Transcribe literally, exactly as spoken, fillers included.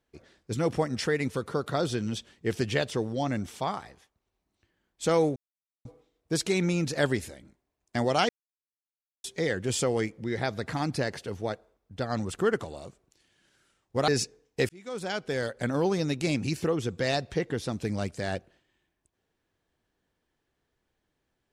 There's no point in trading for Kirk Cousins if the Jets are one and five. So this game means everything. And what I air, just so we, we have the context of what Don was critical of, what is if he goes out there and early in the game he throws a bad pick or something like that,